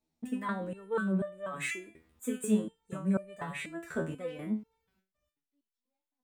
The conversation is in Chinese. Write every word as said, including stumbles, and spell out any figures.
那我们又问了问吕老师，最近有没有遇到什么特别的人？